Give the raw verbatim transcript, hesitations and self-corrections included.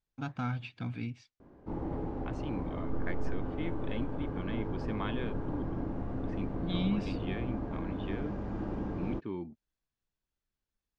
da tarde, talvez. Assim, o kitesurf é incrível, né? E você malha tudo. Assim, é uma Isso. energia, é uma energia muito